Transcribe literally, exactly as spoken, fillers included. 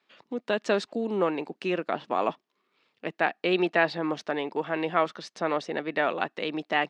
Mutta että se olisi kunnon niin kuin kirkas valo. Että ei mitään semmoista, niin kuin hän niin hauskasti sanoi siinä videolla, että ei mitään